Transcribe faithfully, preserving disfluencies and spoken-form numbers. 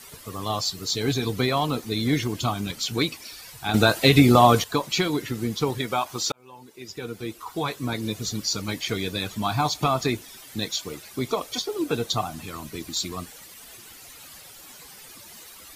for the last of the series. It'll be on at the usual time next week, and that Eddie Large gotcha, which we've been talking about for so long, is going to be quite magnificent, so make sure you're there for my house party next week. We've got just a little bit of time here on B B C One.